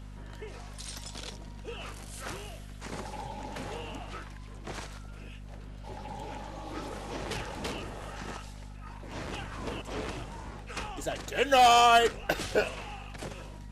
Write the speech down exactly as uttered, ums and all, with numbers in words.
Is that denied?